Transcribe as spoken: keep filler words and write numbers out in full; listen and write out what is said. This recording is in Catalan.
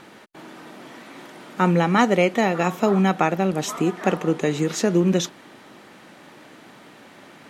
Amb la mà dreta agafa una part del vestit per protegir-se d'un descobriment.